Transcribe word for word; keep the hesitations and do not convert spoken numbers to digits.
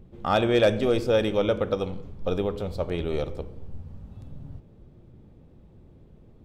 ആലുവയിൽ അഞ്ചു വയസ്സുകാരി കൊല്ലപ്പെട്ടതും പ്രതിപക്ഷം സഭയിൽ ഉയർത്തും.